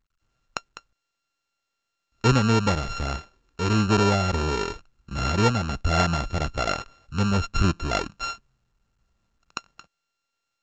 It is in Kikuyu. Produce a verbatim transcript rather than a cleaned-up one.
Ĩno nĩ Baraka ĩrĩ igũrũ wa rũĩ na harĩ na matawa ma barabara nĩmo street lights.